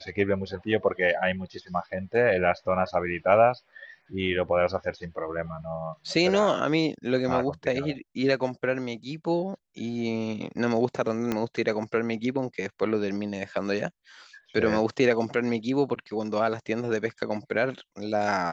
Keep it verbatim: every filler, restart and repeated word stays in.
asequible, muy sencillo porque hay muchísima gente en las zonas habilitadas y lo podrás hacer sin problema, no, no Sí, no, será a mí lo que me nada gusta es complicado. ir, ir a comprar mi equipo y no me gusta arrendar, me gusta ir a comprar mi equipo, aunque después lo termine dejando ya. Sí, Pero me gusta ir a comprar mi equipo porque cuando vas a las tiendas de pesca a comprar, la,